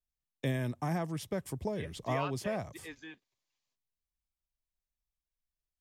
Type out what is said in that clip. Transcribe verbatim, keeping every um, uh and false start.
And I have respect for players. Yeah, I always have. Is it